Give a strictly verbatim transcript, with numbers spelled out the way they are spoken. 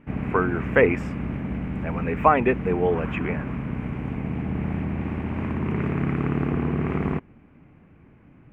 for your face, and when they find it, they will let you in.